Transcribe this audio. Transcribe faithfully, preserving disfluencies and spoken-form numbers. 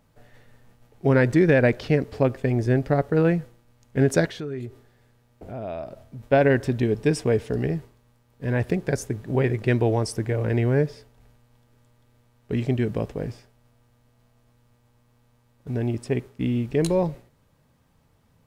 when I do that, I can't plug things in properly. And it's actually uh, better to do it this way for me. And I think that's the way the gimbal wants to go anyways. But you can do it both ways. And then you take the gimbal